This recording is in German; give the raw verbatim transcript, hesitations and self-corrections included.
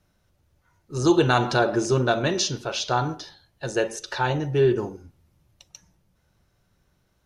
Sogenannter gesunder Menschenverstand ersetzt keine Bildung.